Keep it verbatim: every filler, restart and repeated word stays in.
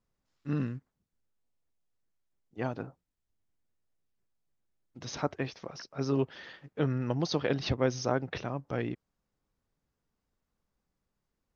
Mhm. Ja, da das hat echt was. Also, ähm, man muss auch ehrlicherweise sagen, klar, bei